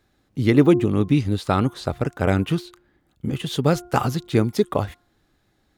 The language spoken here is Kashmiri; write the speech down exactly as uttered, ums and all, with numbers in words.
ییٚلہ بہٕ جنوبی ہندوستانک سفر کران چھس، مےٚ چھ صبحس تازٕ چٔمۍژِ کافی